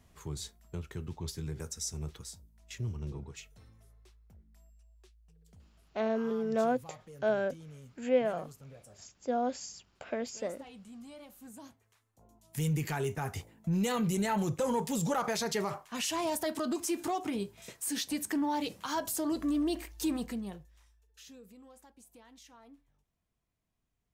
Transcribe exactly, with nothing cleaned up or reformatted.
Fuz, pentru că eu duc un stil de viață sănătos și nu mănânc gogoși. I'm not a real salesperson. Vin de calitate. Neam din neamul tău n-a pus gura pe așa ceva. Așa e, asta e producții proprii. Să știți că nu are absolut nimic chimic în el. Și vinul ăsta peste ani și ani